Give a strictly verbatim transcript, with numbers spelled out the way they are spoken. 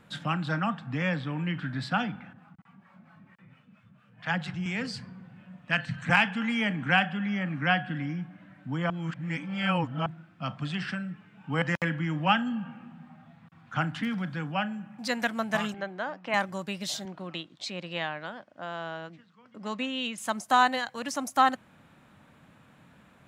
Funds are not theirs only to decide. Tragedy is that gradually and gradually and gradually we are in a position where there will be one country with the one. Jantar Mandaril Nanda, K R Gopi Krishnan Kudi, Cherigana, Gobi Samstana, Uru Samstana.